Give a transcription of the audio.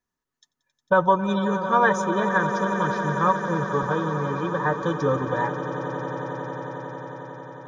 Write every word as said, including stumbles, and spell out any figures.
و با میلیون‌ها وسیله همچون ماشین‌ها، کنتورهای انرژی و حتی جارو برق.